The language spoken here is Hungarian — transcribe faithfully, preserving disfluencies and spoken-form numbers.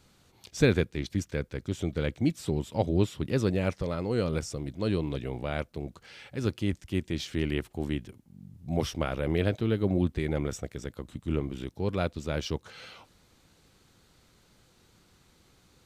Szeretettel és tisztelettel köszöntelek. Mit szólsz ahhoz, hogy ez a nyár talán olyan lesz, amit nagyon-nagyon vártunk? Ez a két, két és fél év Covid most már remélhetőleg a múlté, nem lesznek ezek a különböző korlátozások.